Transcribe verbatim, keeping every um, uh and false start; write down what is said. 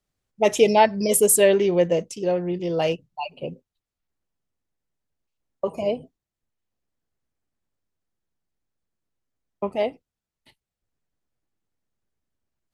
but you're not necessarily with it. You don't really like like it. Okay. Okay.